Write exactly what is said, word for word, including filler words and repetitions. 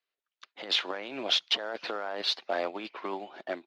His reign was characterized by a weak rule and